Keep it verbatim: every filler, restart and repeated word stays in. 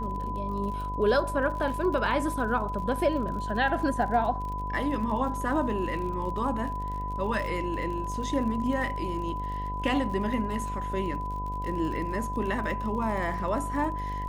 يعني ولو اتفرجت على الفيلم ببقى عايزه اسرعه. طب ده فيلم مش هنعرف نسرعه. ايوه ما هو بسبب الموضوع ده هو السوشيال ميديا يعني كلت دماغ الناس حرفيا. الناس كلها بقت هو هوسها